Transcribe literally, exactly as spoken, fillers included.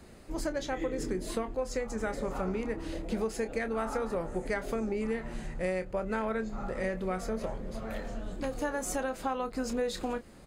Você deixar por escrito, só conscientizar a sua família que você quer doar seus órgãos, porque a família é, pode na hora é, doar seus órgãos. Doutora, a senhora falou que os meios de comunicação